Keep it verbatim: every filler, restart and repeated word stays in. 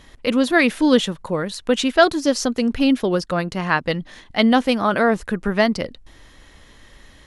It was very foolish, of course, but she felt as if something painful was going to happen, and nothing on earth could prevent it.